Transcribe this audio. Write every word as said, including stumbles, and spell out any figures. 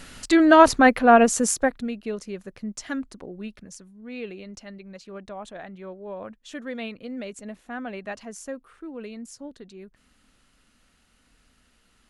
Do not, my Clara, suspect me guilty of the contemptible weakness of really intending that your daughter and your ward should remain inmates in a family that has so cruelly insulted you.